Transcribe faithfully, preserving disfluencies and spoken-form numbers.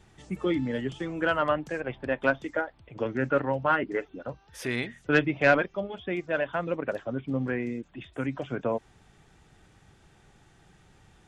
Y mira, yo soy un gran amante de la historia clásica, en concreto Roma y Grecia, ¿no? Sí. Entonces dije, a ver cómo se dice Alejandro, porque Alejandro es un nombre histórico, sobre todo